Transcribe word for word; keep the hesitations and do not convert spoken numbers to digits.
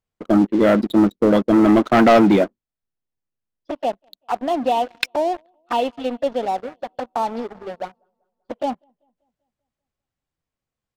कम ठीक है, आधी चम्मच थोड़ा कम नमक हाँ डाल दिया। ठीक है, अब मैं गैस को हाई फ्लेम पे जला दूं जब तक पानी उबलेगा। ठीक है,